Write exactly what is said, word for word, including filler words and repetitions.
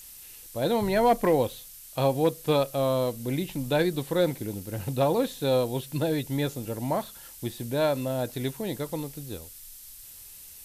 Поэтому у меня вопрос. А вот а, лично Давиду Френкелю, например, удалось а, установить мессенджер Мах у себя на телефоне, как он это делал?